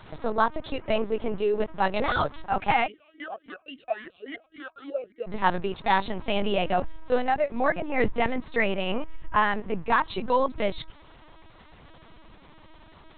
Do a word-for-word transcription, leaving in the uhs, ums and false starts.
So lots of cute things we can do with bugging out, okay? To have a beach bash in San Diego. So another, Morgan here is demonstrating um, the gotcha goldfish